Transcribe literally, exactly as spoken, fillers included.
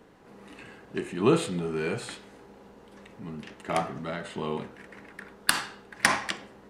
If you listen to this, I'm going to cock it back slowly.